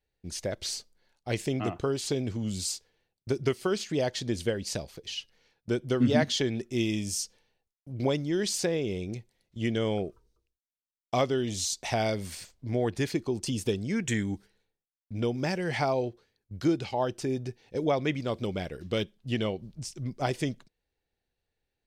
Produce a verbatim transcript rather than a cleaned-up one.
steps. I think ah. the person who's the, the first reaction is very selfish. The the mm-hmm. reaction is when you're saying, you know, others have more difficulties than you do, no matter how good-hearted, well, maybe not no matter, but, you know, I think